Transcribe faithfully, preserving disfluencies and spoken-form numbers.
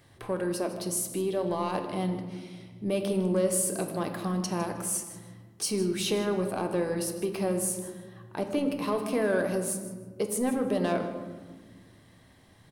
Porter's up to speed a lot, and making lists of my contacts to share with others, because I think healthcare has, it's never been a